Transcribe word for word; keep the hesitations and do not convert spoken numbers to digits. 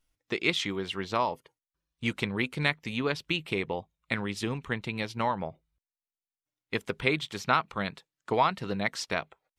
The issue is resolved. You can reconnect the U S B cable and resume printing as normal. If the page does not print, go on to the next step.